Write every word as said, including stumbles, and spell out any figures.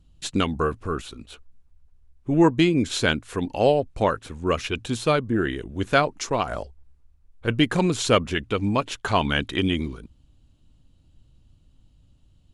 number of persons who were being sent from all parts of Russia to Siberia without trial had become a subject of much comment in England.